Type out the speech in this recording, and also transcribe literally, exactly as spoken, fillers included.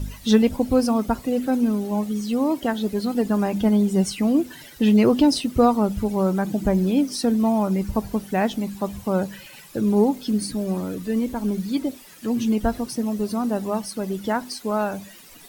Je les propose en, par téléphone ou en visio car j'ai besoin d'être dans ma canalisation. Je n'ai aucun support pour euh, m'accompagner, seulement euh, mes propres flashs, mes propres euh, mots qui me sont euh, donnés par mes guides. Donc je n'ai pas forcément besoin d'avoir soit des cartes, soit